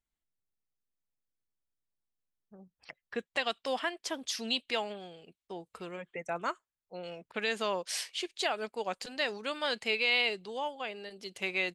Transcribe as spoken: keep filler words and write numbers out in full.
음. 그때가 또 한창 중이병 또 그럴 때잖아? 어, 그래서 쉽지 않을 것 같은데, 우리 엄마는 되게 노하우가 있는지 되게